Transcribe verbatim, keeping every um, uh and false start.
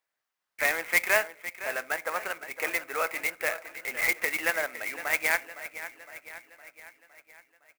فاهم الفكرة؟ فلما انت مثلا بتتكلم دلوقتي ان انت الحتة دي اللي انا لما يوم ما هاجي